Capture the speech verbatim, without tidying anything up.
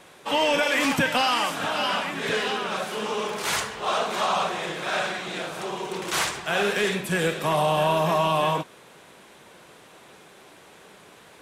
طول الانتقام والله لن يفوز الانتقام.